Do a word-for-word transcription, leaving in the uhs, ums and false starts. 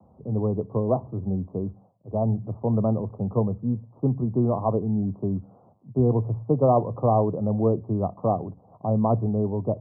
in the way that pro wrestlers need to, again, the fundamentals can come. If you simply do not have it in you to be able to figure out a crowd and then work through that crowd, I imagine they will get